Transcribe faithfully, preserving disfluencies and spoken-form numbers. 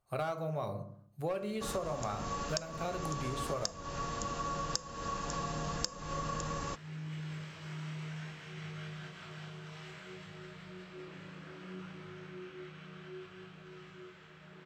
रागमाव बडी स्वरमा गोनांथार गुदि स्वरम।